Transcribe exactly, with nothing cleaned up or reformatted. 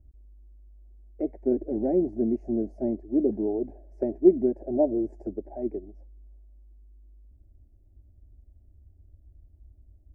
Ecgberht arranged the mission of Saint Willibrord, Saint Wigbert and others to the pagans.